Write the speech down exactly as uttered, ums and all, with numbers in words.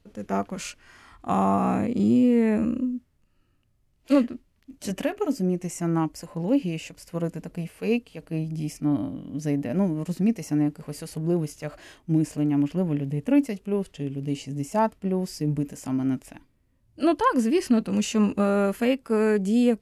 також. А, і, ну, Чи треба розумітися на психології, щоб створити такий фейк, який дійсно зайде? Ну, розумітися на якихось особливостях мислення, можливо, людей тридцять плюс чи людей шістдесят плюс, і бити саме на це? Ну так, звісно, тому що е, фейк діє